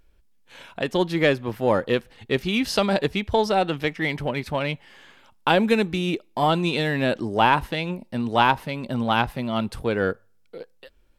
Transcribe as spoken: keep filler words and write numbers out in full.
I told you guys before, if if he somehow if he pulls out a victory in twenty twenty, I'm gonna be on the internet laughing and laughing and laughing on Twitter